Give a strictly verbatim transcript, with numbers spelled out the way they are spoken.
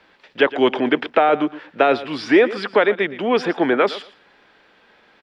De acordo com o deputado, das duzentas e quarenta e duas recomendações,